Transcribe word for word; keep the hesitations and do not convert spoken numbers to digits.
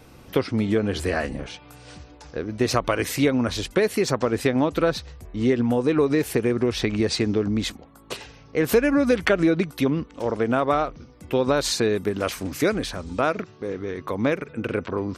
millones de años. Desaparecían unas especies, aparecían otras, y el modelo de cerebro seguía siendo el mismo. El cerebro del Cardiodictyon ordenaba todas eh, las funciones: andar, eh, comer, reproducir.